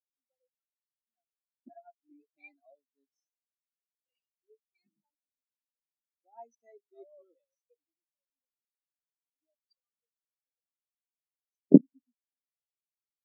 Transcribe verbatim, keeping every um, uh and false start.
And all this. Guys take big risks.